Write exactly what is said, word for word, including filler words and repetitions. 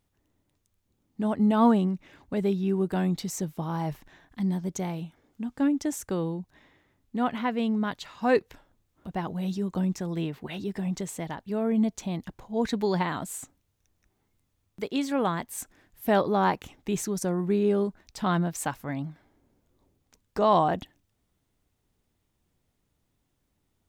Not knowing whether you were going to survive another day, not going to school, not having much hope about where you're going to live, where you're going to set up. You're in a tent, a portable house. The Israelites felt like this was a real time of suffering. God